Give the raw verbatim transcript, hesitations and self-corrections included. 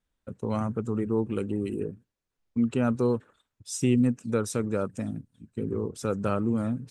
तो वहाँ पे थोड़ी रोक लगी हुई है। उनके यहाँ तो सीमित दर्शक जाते हैं, कि जो श्रद्धालु हैं